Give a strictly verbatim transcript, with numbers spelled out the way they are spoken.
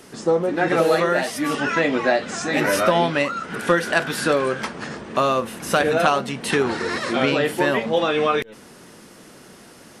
You're not gonna like that beautiful thing with that cigarette. Installment, first episode of Scientology two being filmed. Hold on, you want to?